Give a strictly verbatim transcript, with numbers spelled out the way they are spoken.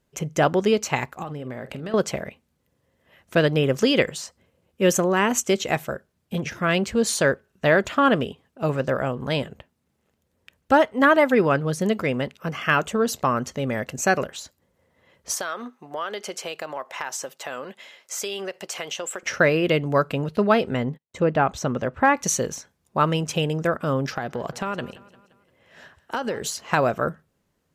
to double the attack on the American military. For the Native leaders, it was a last-ditch effort in trying to assert their autonomy over their own land. But not everyone was in agreement on how to respond to the American settlers. Some wanted to take a more passive tone, seeing the potential for trade and working with the white men to adopt some of their practices while maintaining their own tribal autonomy. Others, however,